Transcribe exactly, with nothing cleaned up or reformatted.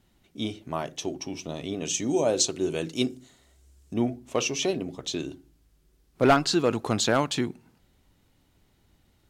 i maj to tusind og enogtyve og er altså blevet valgt ind nu for Socialdemokratiet. Hvor lang tid var du konservativ?